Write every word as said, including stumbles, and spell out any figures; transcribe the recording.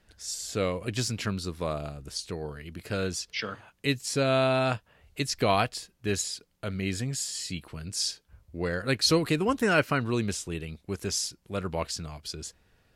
So just in terms of uh, the story, because sure. it's uh, it's got this amazing sequence where, like, so okay, the one thing that I find really misleading with this Letterboxd synopsis